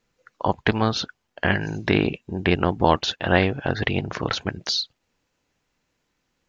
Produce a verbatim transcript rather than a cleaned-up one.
Optimus and the Dinobots arrive as reinforcements.